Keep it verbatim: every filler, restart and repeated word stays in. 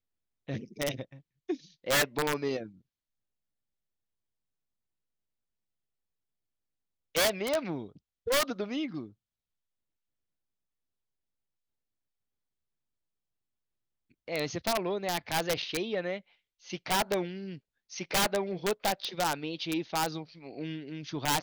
É bom mesmo. É mesmo? Todo domingo? É, você falou, né? A casa é cheia, né? Se cada um, se cada um rotativamente aí faz um, um, um churrasco